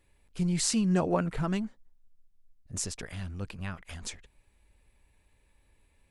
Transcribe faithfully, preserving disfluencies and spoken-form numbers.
"Can you see no one coming?" And Sister Anne, looking out, answered,